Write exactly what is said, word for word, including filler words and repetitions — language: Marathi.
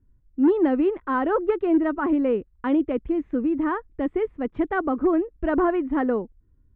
मी नवीन आरोग्य केंद्र पाहिले आणि तेथील सुविधा तसेच स्वच्छता बघून प्रभावित झालो.